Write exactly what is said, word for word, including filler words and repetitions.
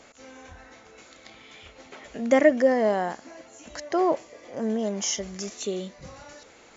дорогая кто уменьшит детей